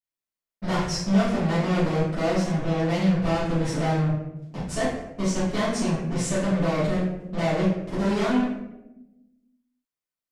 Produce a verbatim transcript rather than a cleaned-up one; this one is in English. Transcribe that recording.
That's not a matter because the remaining part of Islam, except his fiancée, his second daughter, married to the young